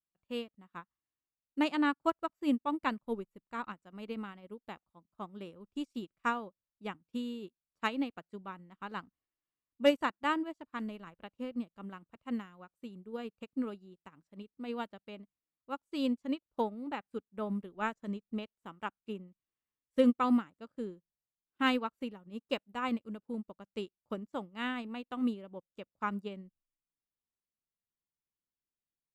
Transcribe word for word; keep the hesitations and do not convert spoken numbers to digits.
ประเทศนะคะในอนาคตวัคซีนป้องกันโควิด สิบเก้า อาจจะไม่ได้มาในรูปแบบของของเหลวที่ฉีดเข้าอย่างที่ใช้ในปัจจุบันนะคะหลังบริษัทด้านเวชภัณฑ์ในหลายประเทศเนี่ยกำลังพัฒนาวัคซีนด้วยเทคโนโลยีต่างชนิดไม่ว่าจะเป็นวัคซีนชนิดผงแบบสูดดมหรือว่าชนิดเม็ดสำหรับกินซึ่งเป้าหมายก็คือให้วัคซีนเหล่านี้เก็บได้ในอุณหภูมิปกติขนส่งง่ายไม่ต้องมีระบบเก็บความเย็น